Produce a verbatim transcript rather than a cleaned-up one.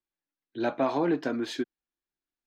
La parole est à Monsieur